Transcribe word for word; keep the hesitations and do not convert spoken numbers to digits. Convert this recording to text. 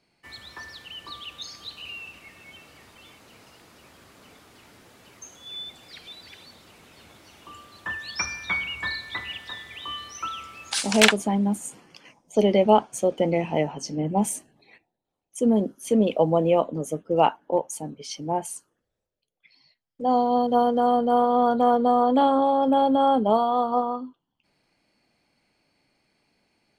おはようございます。それでは蒼天礼拝を始めます。罪、罪重荷を除くはを賛美します。ララララララララララ